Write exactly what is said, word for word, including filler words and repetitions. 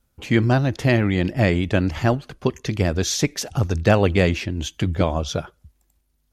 Humanitarian aid and helped put together six other delegations to Gaza.